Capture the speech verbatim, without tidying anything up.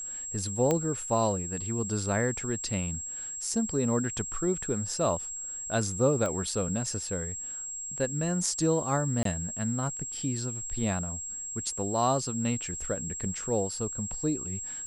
his vulgar folly that he will desire to retain, simply in order to prove to himself, as though that were so necessary, that men still are men and not the keys of a piano, which the laws of nature threaten to control so completely